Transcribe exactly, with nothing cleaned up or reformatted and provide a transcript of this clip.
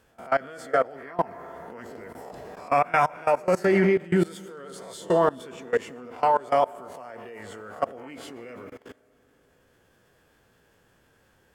Uh, this you got to hold your own. Uh, now, now, let's say you need to use this for a, a storm situation where the power's out for five days or a couple of weeks or whatever.